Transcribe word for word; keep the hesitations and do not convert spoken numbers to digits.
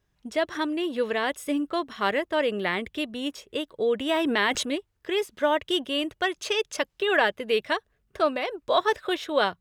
जब हमने युवराज सिंह को भारत और इंग्लैंड के बीच एक ओडीआई मैच में क्रिस ब्रॉड की गेंद पर छह छक्के उड़ाते देखा तो मैं बहुत खुश हुआ।